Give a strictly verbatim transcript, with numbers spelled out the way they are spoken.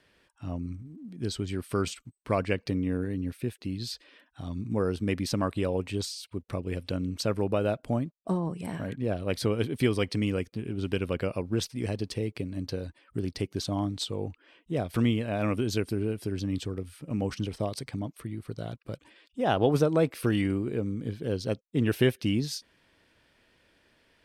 Um, this was your first project in your in your fifties, um, whereas maybe some archaeologists would probably have done several by that point. Oh, yeah. Right. Yeah. Like, so it feels like to me like it was a bit of like a, a risk that you had to take and, and to really take this on. So, yeah, for me, I don't know if there's, if, there's, if there's any sort of emotions or thoughts that come up for you for that. But yeah, what was that like for you um, if, as at, in your fifties?